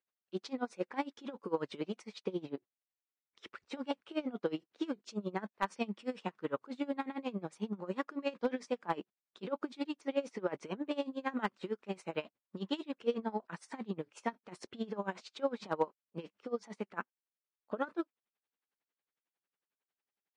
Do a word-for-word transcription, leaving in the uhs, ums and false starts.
いちの世界記録を樹立している。キプチョゲ系のと一騎打ちになったせんきゅうひゃくろくじゅうななねんのせんごひゃくメートル世界記録樹立レースは全米に生中継され、逃げる系のをあっさり抜き去ったスピードは視聴者を熱狂させた。この時